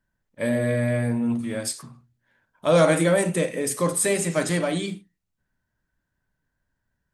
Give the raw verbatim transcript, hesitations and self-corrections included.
Eh, non riesco. Allora, praticamente eh, Scorsese faceva i...